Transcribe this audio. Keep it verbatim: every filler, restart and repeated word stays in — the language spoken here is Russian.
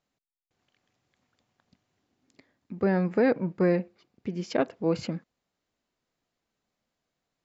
бэ эм вэ бэ пятьдесят восемь